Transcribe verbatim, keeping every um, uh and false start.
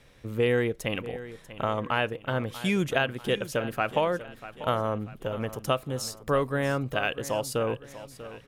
very obtainable. Um, I have, I'm a huge advocate of seventy-five hard, um, the mental toughness program that is also